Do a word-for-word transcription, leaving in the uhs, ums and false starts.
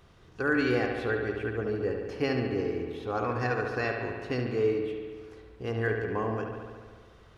thirty amp circuits, you're going to need a ten gauge. So I don't have a sample of ten gauge in here at the moment.